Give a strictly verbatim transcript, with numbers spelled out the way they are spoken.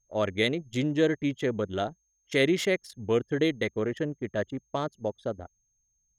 Organic ginger टीचे बदला CherishX birthday decoration किटाचीं पांच बॉक्सां धाड.